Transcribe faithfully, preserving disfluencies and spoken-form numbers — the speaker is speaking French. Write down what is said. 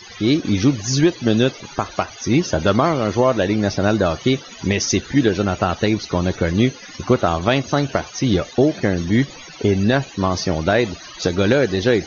Et il joue dix-huit minutes par partie. Ça demeure un joueur de la Ligue nationale de hockey, mais c'est plus le Jonathan Toews qu'on a connu. Écoute, en vingt-cinq parties, il n'y a aucun but et neuf mentions d'aide. Ce gars-là a déjà été